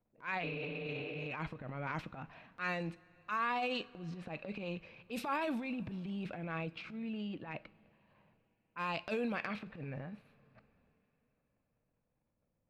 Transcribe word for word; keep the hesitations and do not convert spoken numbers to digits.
I Africa, my Africa, and I was just like, okay, if I really believe and I truly like, I own my Africanness,